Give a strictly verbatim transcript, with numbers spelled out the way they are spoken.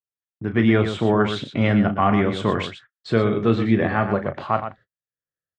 the video source and the audio source. So those of you that have like a pod